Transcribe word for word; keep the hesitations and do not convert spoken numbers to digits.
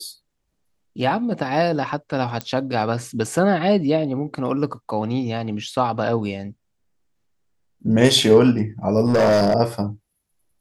يا عم تعالى حتى لو هتشجع، بس بس انا عادي يعني، ممكن اقول لك القوانين يعني مش صعبة قوي يعني. ماشي، قول لي على الله افهم.